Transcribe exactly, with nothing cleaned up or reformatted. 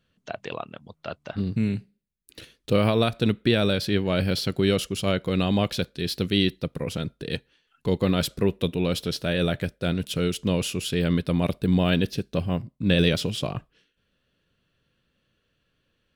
tämä tilanne, mutta että... Mm-hmm. Toihan on lähtenyt pieleen siinä vaiheessa, kun joskus aikoinaan maksettiin sitä viittä prosenttia kokonaisbruttotuloista sitä eläkettä, ja nyt se on just noussut siihen, mitä Martin mainitsit, tuohon neljäsosaan.